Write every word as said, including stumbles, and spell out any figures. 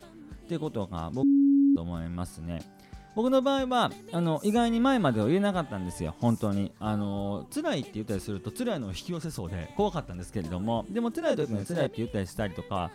ってことが僕と思いますね。僕の場合はあの意外に前までは言えなかったんですよ。本当にあの辛いって言ったりすると辛いのを引き寄せそうで怖かったんですけれども、でも辛い時に辛いって言ったりしたりとか